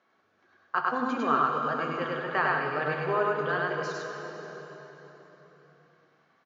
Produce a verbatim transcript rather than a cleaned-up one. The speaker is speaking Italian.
Ha continuato ad interpretare vari ruoli durante la sua